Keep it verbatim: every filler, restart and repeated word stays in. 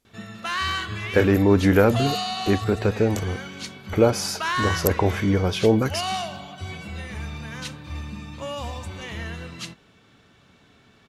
Elle est modulable et peut atteindre places dans sa configuration max.